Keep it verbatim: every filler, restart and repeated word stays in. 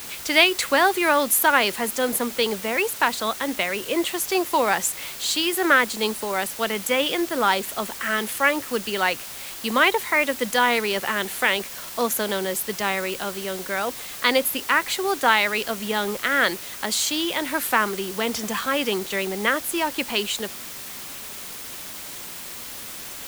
Today, twelve-year-old Sive has done something very special and very interesting for us. She's imagining for us what a day in the life of Anne Frank would be like. You might have heard of the Diary of Anne Frank, also known as the Diary of a Young Girl, and it's the actual diary of young Anne, as she and her family went into hiding during the Nazi occupation of